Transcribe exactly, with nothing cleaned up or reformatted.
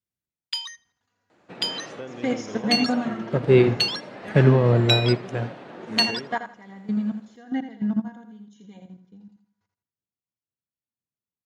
Capì? È lui la Hitler. Adattati alla diminuzione del numero di incidenti.